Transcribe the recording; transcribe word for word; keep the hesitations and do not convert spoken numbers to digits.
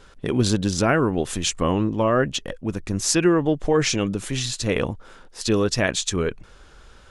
It was a desirable fishbone, large, with a considerable portion of the fish's tail still attached to it.